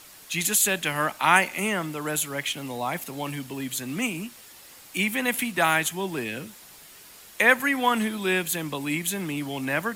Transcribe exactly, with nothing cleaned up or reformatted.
Jesus said to her, I am the resurrection and the life. The one who believes in me, even if he dies, will live. Everyone who lives and believes in me will never